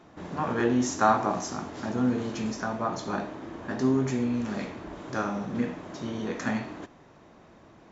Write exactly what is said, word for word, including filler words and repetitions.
not really Starbucks lah I don't really drink Starbucks but I do drink like the milk tea that kind